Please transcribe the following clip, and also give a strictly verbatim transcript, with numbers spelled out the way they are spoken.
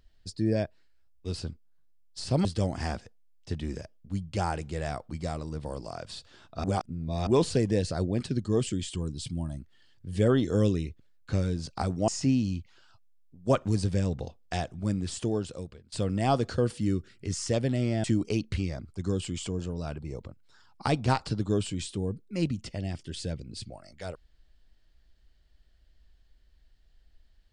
Let's do that. Listen, some of us don't have it to do that. We got to get out. We got to live our lives. Uh, well, I will say this. I went to the grocery store this morning very early because I want to see what was available at when the stores open. So now the curfew is seven a.m. to eight p.m. The grocery stores are allowed to be open. I got to the grocery store maybe ten after seven this morning. I got it.